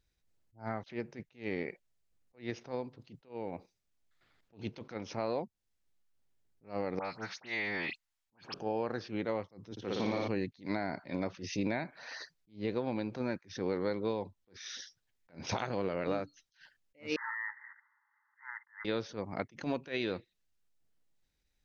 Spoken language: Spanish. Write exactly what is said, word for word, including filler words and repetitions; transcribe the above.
Ah, fíjate que hoy he estado un poquito, un poquito cansado. La verdad es que me tocó recibir a bastantes personas hoy aquí en la, en la oficina y llega un momento en el que se vuelve algo, pues, cansado, la verdad. No sé, tedioso. ¿A ti cómo te ha ido?